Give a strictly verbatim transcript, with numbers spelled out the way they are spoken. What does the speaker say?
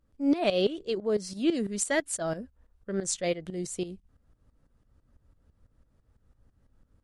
"Nay, it was you who said so," remonstrated Lucy.